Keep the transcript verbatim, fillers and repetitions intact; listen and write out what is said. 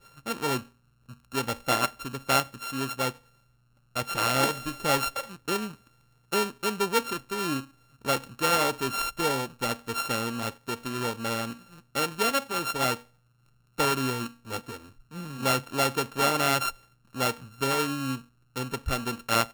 I don't really give a thought to the fact that she is like a child, because in in in The Witcher three, like Geralt is still like the same, like fifty-year-old man, and Yennefer's like thirty-eight looking, mm. like like a grown-ass, like very independent actor.